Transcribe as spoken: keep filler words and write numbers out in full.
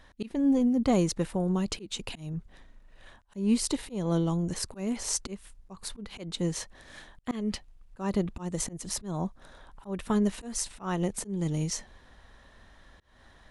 even in the days before my teacher came. I used to feel along the square, stiff boxwood hedges, and, guided by the sense of smell, I would find the first violets and lilies.